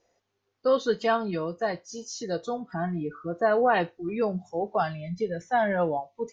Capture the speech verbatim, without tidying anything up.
都是将由在机器的中盘里和在外部用喉管连接的散热网不停